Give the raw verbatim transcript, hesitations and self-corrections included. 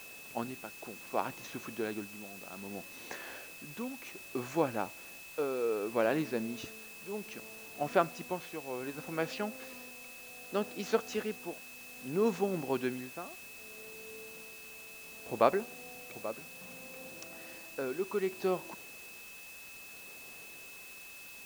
On n'est pas con, faut arrêter de se foutre de la gueule du monde à un moment. Donc voilà, euh, voilà les amis. Donc on fait un petit point sur euh, les informations. Donc il sortirait pour novembre deux mille vingt. Probable, probable. Euh, le collector